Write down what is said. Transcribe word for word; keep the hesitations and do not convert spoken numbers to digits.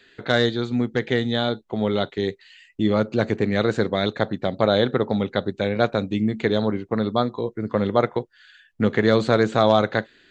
Acá de ellos muy pequeña, como la que iba, la que tenía reservada el capitán para él, pero como el capitán era tan digno y quería morir con el banco, con el barco, no quería usar esa barca